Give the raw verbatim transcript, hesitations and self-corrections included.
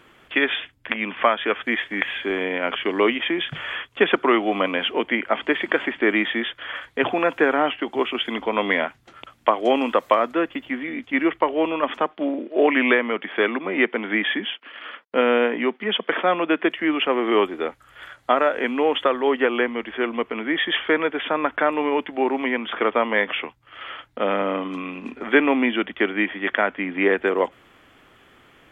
και στην φάση αυτής της αξιολόγησης και σε προηγούμενες, ότι αυτές οι καθυστερήσεις έχουν ένα τεράστιο κόστος στην οικονομία. Παγώνουν τα πάντα και κυρίως παγώνουν αυτά που όλοι λέμε ότι θέλουμε, οι επενδύσεις, οι οποίες απεχθάνονται τέτοιου είδους αβεβαιότητα. Άρα ενώ στα λόγια λέμε ότι θέλουμε επενδύσεις, φαίνεται σαν να κάνουμε ό,τι μπορούμε για να τις κρατάμε έξω. Ε, δεν νομίζω ότι κερδίθηκε κάτι ιδιαίτερο